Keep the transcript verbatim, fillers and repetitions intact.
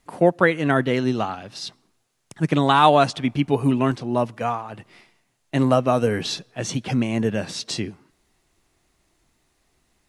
incorporate in our daily lives that can allow us to be people who learn to love God and love others as he commanded us to.